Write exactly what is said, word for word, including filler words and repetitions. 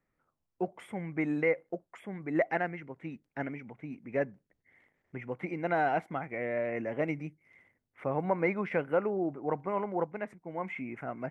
اقسم بالله، اقسم بالله انا مش بطيء، انا مش بطيء بجد، مش بطيء ان انا اسمع آه، الاغاني دي. فهم لما يجوا يشغلوا وربنا اقول لهم وربنا يسيبكم وامشي، فما